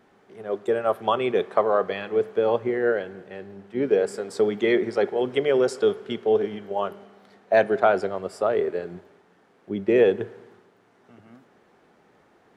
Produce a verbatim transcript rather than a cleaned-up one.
you know, get enough money to cover our bandwidth bill here and, and do this. And so we gave, he's like, well, give me a list of people who you'd want advertising on the site. And we did. Mm-hmm.